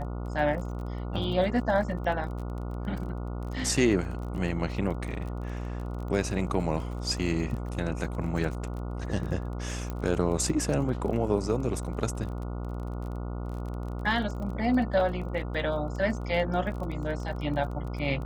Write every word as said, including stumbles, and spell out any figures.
¿sabes? Y ahorita estaba sentada. Sí, me imagino que puede ser incómodo si tiene el tacón muy alto. Pero sí, se ven muy cómodos. ¿De dónde los compraste? Ah, los compré en Mercado Libre, pero ¿sabes qué? No recomiendo esa tienda porque